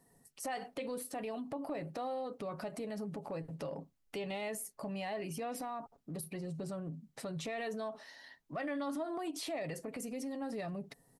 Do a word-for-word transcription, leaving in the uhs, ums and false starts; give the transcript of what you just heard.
O sea, ¿te gustaría un poco de todo? Tú acá tienes un poco de todo. Tienes comida deliciosa, los precios pues son, son chéveres, ¿no? Bueno, no son muy chéveres porque sigue siendo una ciudad muy